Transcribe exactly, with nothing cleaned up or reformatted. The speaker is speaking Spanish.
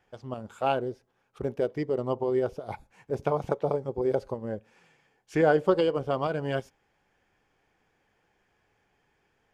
manjares frente a ti, pero no podías, estabas atado y no podías comer. Sí, ahí fue que yo pensaba, madre mía,